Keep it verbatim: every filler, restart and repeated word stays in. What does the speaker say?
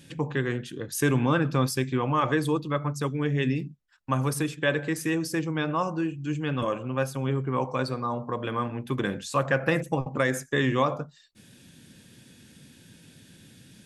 porque a gente é ser humano, então eu sei que uma vez ou outra vai acontecer algum erro ali, mas você espera que esse erro seja o menor dos, dos menores, não vai ser um erro que vai ocasionar um problema muito grande. Só que até encontrar esse P J,